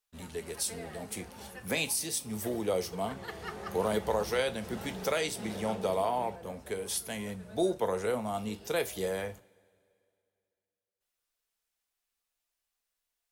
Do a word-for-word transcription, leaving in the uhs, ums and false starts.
de Gatineau. Donc, vingt-six nouveaux logements pour un projet d'un peu plus de treize millions de dollars. Donc, c'est un beau projet, on en est très fiers.